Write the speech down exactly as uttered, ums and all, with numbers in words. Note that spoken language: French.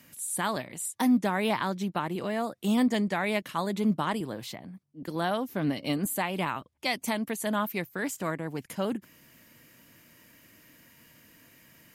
Sellers, Undaria Algae Body Oil, and Undaria Collagen Body Lotion. Glow from the inside out. Get ten percent off your first order with code